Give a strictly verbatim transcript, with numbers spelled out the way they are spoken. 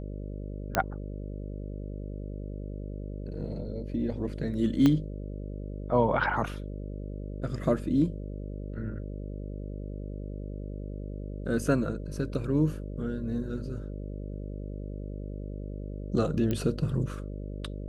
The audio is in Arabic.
لا. آه في حروف تاني، الإي. اه اخر حرف. آخر حرف إي. مم. آه استنى، ست حروف. لا دي مش ست حروف.